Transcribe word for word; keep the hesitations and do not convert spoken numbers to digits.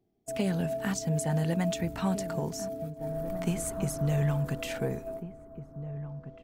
Scale of atoms and elementary particles. This is no longer true.